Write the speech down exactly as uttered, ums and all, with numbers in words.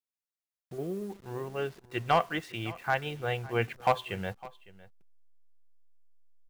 Wu rulers did not receive Chinese language posthumous.